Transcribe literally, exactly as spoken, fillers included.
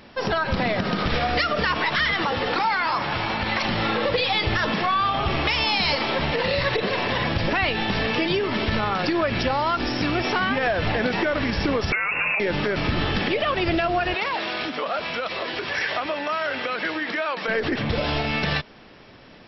That's not fair. That was not fair. I am a girl. He is a grown man. Hey, can you uh, do a jog suicide? Yes, and it's got to be suicide at fifty. You don't even know what it is. No, I don't. I'm going to learn, though. Here we go, baby.